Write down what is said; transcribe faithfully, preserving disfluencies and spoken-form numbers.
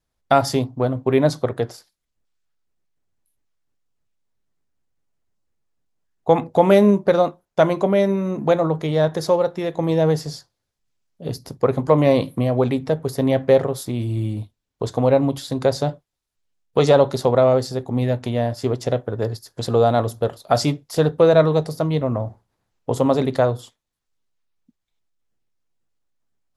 Ah, sí, bueno, purinas o croquetas. Com- comen, perdón, también comen, bueno, lo que ya te sobra a ti de comida a veces. Este, por ejemplo, mi, mi abuelita pues tenía perros y pues como eran muchos en casa, pues ya lo que sobraba a veces de comida que ya se iba a echar a perder, este, pues se lo dan a los perros. ¿Así se les puede dar a los gatos también o no? ¿O son más delicados?